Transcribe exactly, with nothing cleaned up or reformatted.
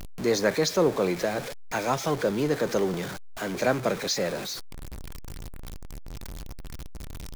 Des d'aquesta localitat agafa el Camí de Catalunya, entrant per Caseres.